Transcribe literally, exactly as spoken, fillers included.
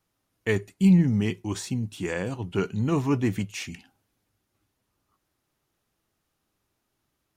est inhumé au cimetière de Novodevitchi.